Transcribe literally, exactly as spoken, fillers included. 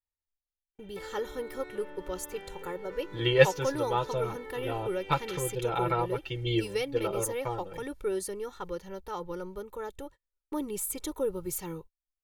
বিশাল সংখ্যক লোক উপস্থিত থকাৰ বাবে সকলো অংশগ্ৰহণকাৰীৰ সুৰক্ষা নিশ্চিত কৰিবলৈ ইভেণ্ট মেনেজাৰে সকলো প্ৰয়োজনীয় সাৱধানতা অৱলম্বন কৰাটো মই নিশ্চিত কৰিব বিচাৰোঁ।